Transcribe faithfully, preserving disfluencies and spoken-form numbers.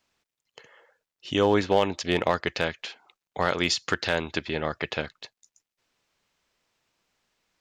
He always wanted to be an architect, or at least pretend to be an architect.